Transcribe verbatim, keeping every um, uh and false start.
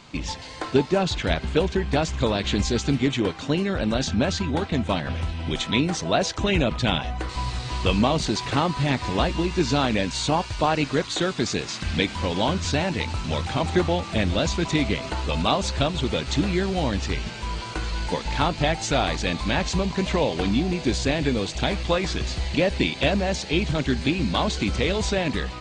The Dust Trap Filter Dust Collection System gives you a cleaner and less messy work environment, which means less cleanup time. The Mouse's compact, lightweight design and soft body grip surfaces make prolonged sanding more comfortable and less fatiguing. The Mouse comes with a two-year warranty. For compact size and maximum control when you need to sand in those tight places, get the M S eight hundred B Mouse Detail Sander.